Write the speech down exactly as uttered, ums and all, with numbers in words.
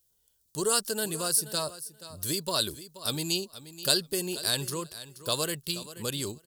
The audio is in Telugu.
పురాతన నివాసిత ద్వీపాలు అమిని, కల్పేని ఆండ్రోట్, కవరట్టి మరియు